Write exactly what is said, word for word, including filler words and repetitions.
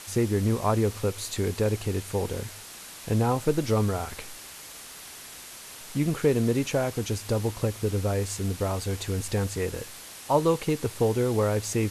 Save your new audio clips to a dedicated folder. And now for the drum rack. You can create a MIDI track or just double-click the device in the browser to instantiate it. I'll locate the folder where I've saved